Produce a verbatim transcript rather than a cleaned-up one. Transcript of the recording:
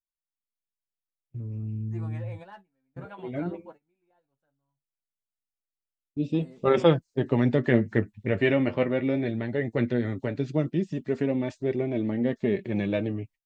Digo, en el, en Mm, el anime, vinieron a el mostrarlo anime. por Emilio y algo, o sea, no. Sí, sí, eh, por eso te comento que, que prefiero mejor verlo en el manga en cuanto, en cuanto es One Piece, sí prefiero más verlo en el manga que en el anime.